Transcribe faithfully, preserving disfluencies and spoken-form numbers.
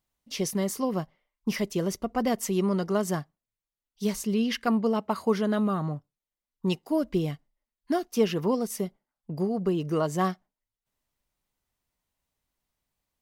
Честное слово, не хотелось попадаться ему на глаза. Я слишком была похожа на маму. Не копия, но те же волосы, губы и глаза.